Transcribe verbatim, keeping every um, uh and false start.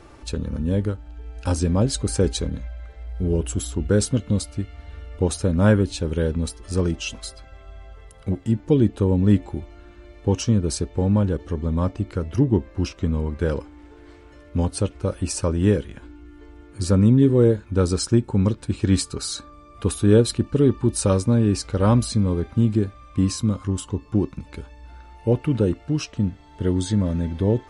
sećanje na njega, a zemaljsko sećanje u odsustvu besmrtnosti postaje najveća vrednost za ličnost. U Ipolitovom liku počinje da se pomalja problematika drugog Puškinovog dela, Mozarta i Salierija. Zanimljivo je da za sliku Mrtvi Hristos Dostojevski prvi put saznaje iz Karamsinove knjige Pisma ruskog putnika. Otuda i Puškin preuzima anegdotu